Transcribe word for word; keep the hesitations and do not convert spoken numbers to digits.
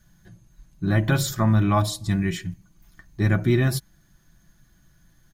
Letters from a Lost Generation: Their appearance